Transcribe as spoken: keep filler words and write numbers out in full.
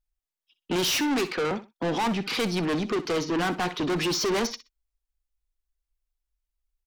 Les Shoemakers ont rendu crédible l'hypothèse de l'impact d'objets célestes